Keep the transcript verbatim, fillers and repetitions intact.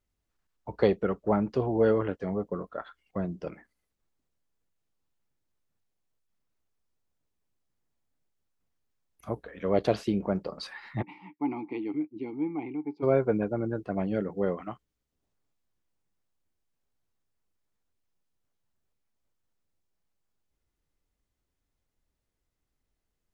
Ok, pero ¿cuántos huevos le tengo que colocar? Cuéntame. Ok, le voy a echar cinco entonces. Bueno, aunque yo me, yo me imagino que eso va a depender también del tamaño de los huevos, ¿no?